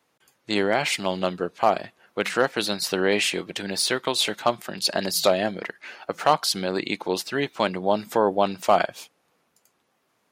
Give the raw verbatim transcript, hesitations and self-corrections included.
The irrational number π, which represents the ratio between a circle's circumference and its diameter, approximately equals three point one four one five.